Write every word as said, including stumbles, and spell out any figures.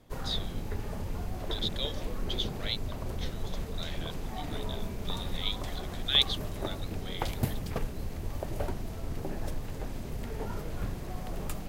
Just go for it. Just write the truth of what I had for you right now. Been in eight years. Could I explore? I've been waiting.